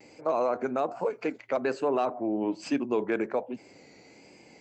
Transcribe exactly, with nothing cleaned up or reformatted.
Não, a Agnaldo foi quem cabeçou lá com o Ciro Nogueira, que é o